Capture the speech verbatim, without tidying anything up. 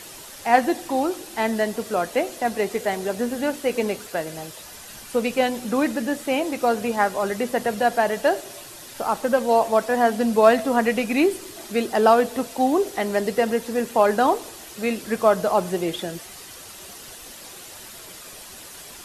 as it cools, and then to plot a temperature time graph. This is your second experiment. So we can do it with the same because we have already set up the apparatus. So after the wa water has been boiled to one hundred degrees, we'll allow it to cool, and when the temperature will fall down, we'll record the observations.